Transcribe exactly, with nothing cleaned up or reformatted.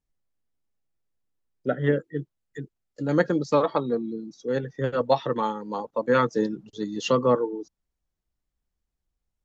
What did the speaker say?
لا، هي ال- ال- الأماكن بصراحة اللي السؤال اللي فيها بحر مع مع طبيعة زي زي شجر